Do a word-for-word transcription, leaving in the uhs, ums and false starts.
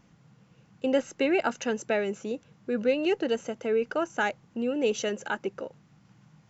In the spirit of transparency we bring you to the satirical site New Nation's article